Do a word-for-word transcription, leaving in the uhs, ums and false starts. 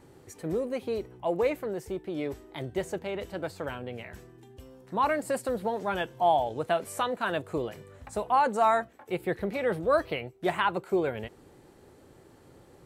is to move the heat away from the C P U and dissipate it to the surrounding air. Modern systems won't run at all without some kind of cooling, so odds are, if your computer's working, you have a cooler in it.